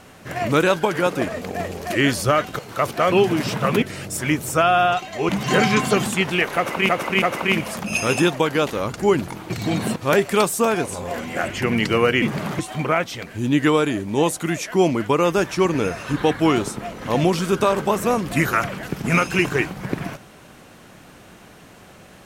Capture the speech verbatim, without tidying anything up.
Наряд богатый. Весь зад, кафтановые штаны, с лица вот держится в седле, как, при, как, при, как принц. Одет богато, а конь? Ай, красавец! О, я о чем не говорил. Пусть мрачен. И не говори, нос крючком, и борода черная, и по пояс. А может, это Орбазан? Тихо, не накликай.